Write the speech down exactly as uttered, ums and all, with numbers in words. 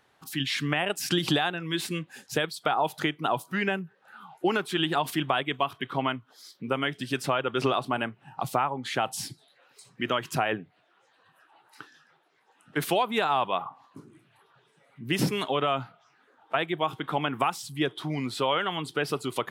viel schmerzlich lernen müssen, selbst bei Auftritten auf Bühnen und natürlich auch viel beigebracht bekommen. Und da möchte ich jetzt heute ein bisschen aus meinem Erfahrungsschatz mit euch teilen. Bevor wir aber wissen oder beigebracht bekommen, was wir tun sollen, um uns besser zu verkaufen,